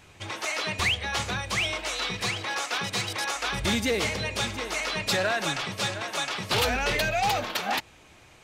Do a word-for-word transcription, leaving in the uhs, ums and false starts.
DJ चरण